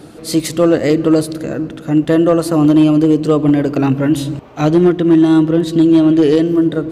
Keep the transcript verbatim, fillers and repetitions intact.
Six dollar eight dollars ten டாலர்ஸை வந்து நீங்கள் வந்து வித்ட்ரா பண்ணி எடுக்கலாம் ஃப்ரெண்ட்ஸ். அது மட்டும் இல்லாமல் ஃப்ரெண்ட்ஸ் நீங்கள் வந்து ஏர்ன் பண்ணுற